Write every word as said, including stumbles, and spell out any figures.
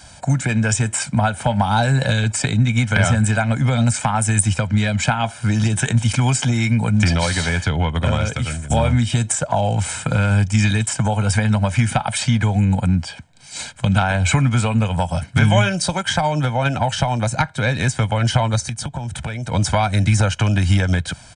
gut, wenn das jetzt mal formal äh, zu Ende geht, weil ja. das ja eine sehr lange Übergangsphase ist. Ich glaube, Miriam Schaaf will jetzt endlich loslegen. Und die neu gewählte Oberbürgermeisterin. Äh, ich freue genau. mich jetzt auf äh, diese letzte Woche. Das werden nochmal viel Verabschiedungen und von daher schon eine besondere Woche. Wir mhm. wollen zurückschauen, wir wollen auch schauen, was aktuell ist. Wir wollen schauen, was die Zukunft bringt. Und zwar in dieser Stunde hier mit